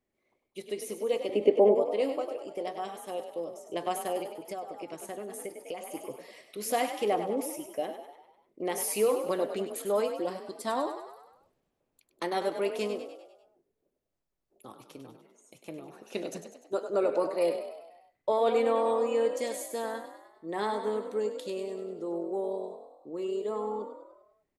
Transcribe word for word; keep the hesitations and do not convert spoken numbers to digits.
Yo estoy segura que a ti te pongo tres o cuatro y te las vas a saber todas, las vas a haber escuchado porque pasaron a ser clásicos. Tú sabes que la música nació, bueno, Pink Floyd, ¿lo has escuchado? Another Breaking... No, es que no, es que no, es que no, no, no lo puedo creer. All in all, you're just another break in the wall. We don't